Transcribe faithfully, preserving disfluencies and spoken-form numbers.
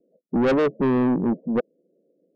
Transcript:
The other thing is that